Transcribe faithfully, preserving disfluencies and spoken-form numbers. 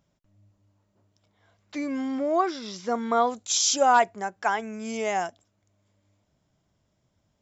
ты можешь замолчать наконец